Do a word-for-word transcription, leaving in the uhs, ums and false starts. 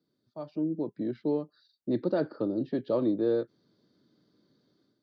发生过，比如说你不太可能去找你的